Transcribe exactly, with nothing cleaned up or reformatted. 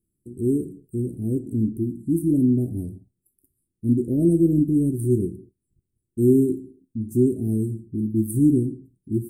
A, A ith entry is lambda I, and the all other entries are zero. A, J I will be zero if